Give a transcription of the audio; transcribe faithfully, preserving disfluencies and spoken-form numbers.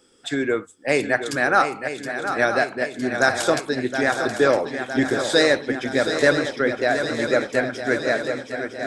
of, hey, next man up, next man up. Yeah, that, that, you know, that's something that you have to build. You can say it, but you got to demonstrate that, and you got to demonstrate that.